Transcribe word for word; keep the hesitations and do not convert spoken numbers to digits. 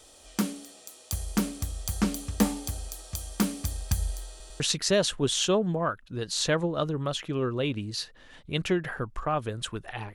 Her success was so marked that several other muscular ladies entered her province with acts.